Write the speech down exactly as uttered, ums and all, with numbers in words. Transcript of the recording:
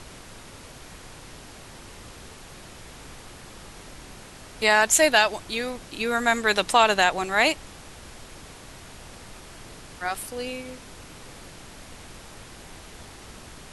Yeah, I'd say that one. You you remember the plot of that one, right? Roughly.